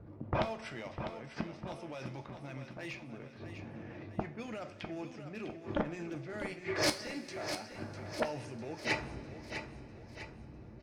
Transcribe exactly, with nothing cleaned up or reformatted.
poetry off works, and it's not the way the Book of Lamentation works. You build up towards the middle, and in the very centre of the book